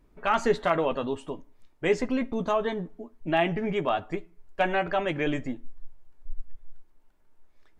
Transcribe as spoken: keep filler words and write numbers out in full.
कहां से स्टार्ट हुआ था दोस्तों? बेसिकली टू थाउजेंड नाइनटीन की बात थी, कर्नाटका में एक रैली थी।